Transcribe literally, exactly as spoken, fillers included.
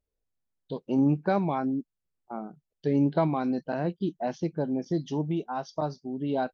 तो इनका मान हाँ, तो इनका मान्यता है कि ऐसे करने से जो भी आसपास बुरी